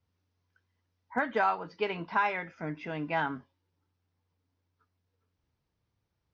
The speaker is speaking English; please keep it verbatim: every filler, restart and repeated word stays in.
Her jaw was getting tired from chewing gum.